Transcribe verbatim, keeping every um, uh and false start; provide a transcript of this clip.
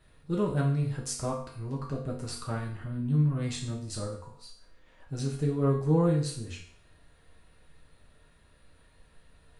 Little Emily had stopped and looked up at the sky in her enumeration of these articles, as if they were a glorious vision.